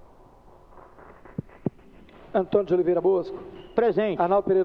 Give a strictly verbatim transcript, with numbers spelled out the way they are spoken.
Antônio de Oliveira Bosco. Presente. Arnaldo Pereira